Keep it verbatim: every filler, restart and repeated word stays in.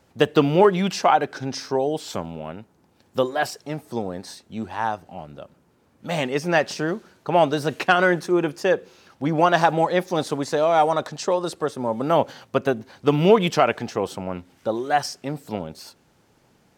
that the more you try to control someone, the less influence you have on them. Man, isn't that true? Come on, there's a counterintuitive tip. We want to have more influence, so we say, oh, I want to control this person more. But no, but the, the more you try to control someone, the less influence